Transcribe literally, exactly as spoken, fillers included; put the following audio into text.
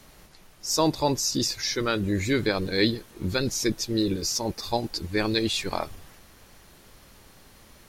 cent trente-six chemin du Vieux Verneuil, vingt-sept mille cent trente Verneuil-sur-Avre